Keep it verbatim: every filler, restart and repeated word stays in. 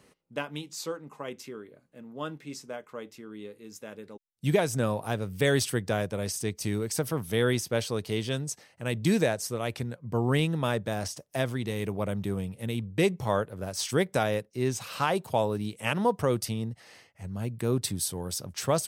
that meets certain criteria. And one piece of that criteria is that it You guys know I have a very strict diet that I stick to, except for very special occasions. And I do that so that I can bring my best every day to what I'm doing. And a big part of that strict diet is high quality animal protein and my go-to source of trustworthy